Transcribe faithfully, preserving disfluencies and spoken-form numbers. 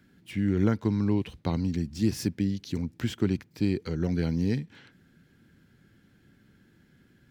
Tu es l'un comme l'autre parmi les dix C P I qui ont le plus collecté euh, l'an dernier.